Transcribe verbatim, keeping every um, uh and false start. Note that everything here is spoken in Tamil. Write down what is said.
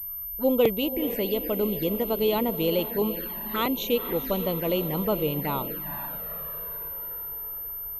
உங்கள் வீட்டில் செய்யப்படும் எந்த வகையான வேலைக்கும் ஹேண்ட்ஷேக் ஒப்பந்தங்களை நம்ப வேண்டாம்.